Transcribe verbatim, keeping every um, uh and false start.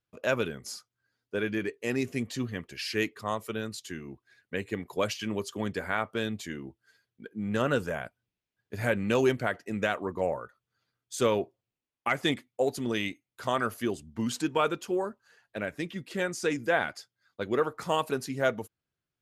evidence that it did anything to him to shake confidence, to make him question what's going to happen, to none of that. It had no impact in that regard. So I think ultimately Conor feels boosted by the tour, and I think you can say that, like whatever confidence he had before